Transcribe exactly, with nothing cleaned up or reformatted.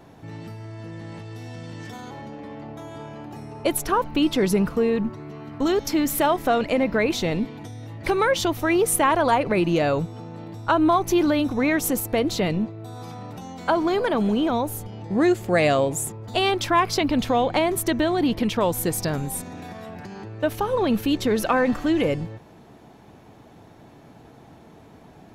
Its top features include Bluetooth cell phone integration, commercial-free satellite radio, a multi-link rear suspension, aluminum wheels, roof rails, and traction control and stability control systems. The following features are included: